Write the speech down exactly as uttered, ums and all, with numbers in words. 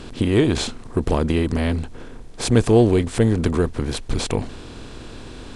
"He is," replied the ape-man. Smith Oldwig fingered the grip of his pistol.